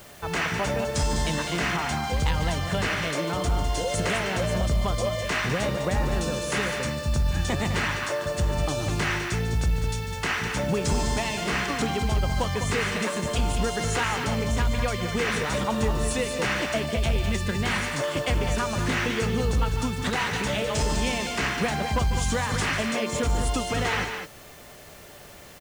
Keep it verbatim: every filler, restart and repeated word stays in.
Motherfucker in the empire, L A country, you know, together as motherfucker, red, red, and little silver. uh. We we banging through your motherfucking city. This is East Riverside, homie. Tommy, are you with me? I'm Little Sickle, aka Mister Nasty. Every time I creep through your hood, my crew's clapping. A O E M, grab the fucking strap and make sure the stupid ass